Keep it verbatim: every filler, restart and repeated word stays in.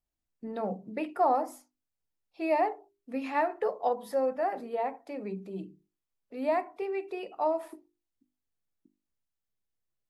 No, because here we have to observe the reactivity. Reactivity of